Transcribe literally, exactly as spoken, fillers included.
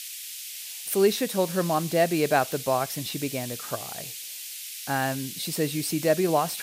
Felicia told her mom, Debbie, about the box, and she began to cry. Um, she says, you see, Debbie lost